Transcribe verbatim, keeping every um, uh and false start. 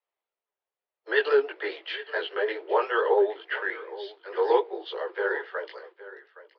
Midland Beach has many wonder-old trees, and the locals are very friendly.